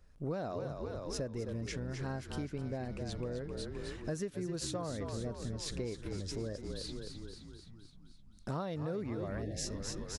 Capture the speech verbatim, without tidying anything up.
Well, well, said the adventurer, half keeping back his words, as if he was sorry to let them escape from his lips. I know you are innocent,